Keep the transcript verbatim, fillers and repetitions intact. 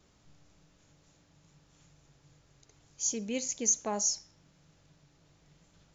сибирский спас